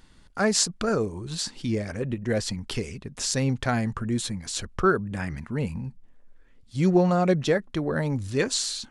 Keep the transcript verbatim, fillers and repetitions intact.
I suppose," he added, addressing Kate, at the same time producing a superb diamond ring, "you will not object to wearing this